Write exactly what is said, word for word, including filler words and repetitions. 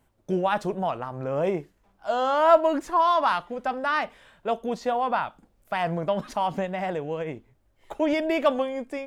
กูว่าชุดหมอลำเลยเออมึงชอบอ่ะกูจำได้แล้วกูเชื่อว่าแบบแฟนมึงต้องชอบแน่ๆเลยเว้ยกูยินดีกับมึงจริง